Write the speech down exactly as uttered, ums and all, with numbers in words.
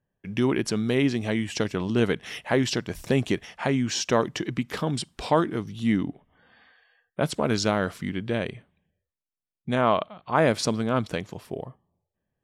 do it, it's amazing how you start to live it, how you start to think it, how you start to, it becomes part of you. That's my desire for you today. Now, I have something I'm thankful for.